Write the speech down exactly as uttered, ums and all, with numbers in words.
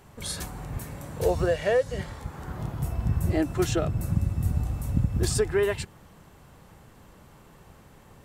over the head and push up. This is a great exercise.